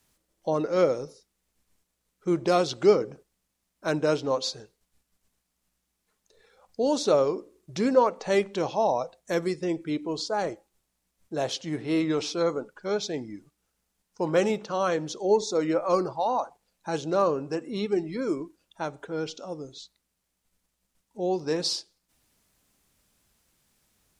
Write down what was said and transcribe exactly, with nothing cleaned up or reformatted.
on earth who does good and does not sin. Also, do not take to heart everything people say, lest you hear your servant cursing you. For many times also your own heart has known that even you have cursed others. All this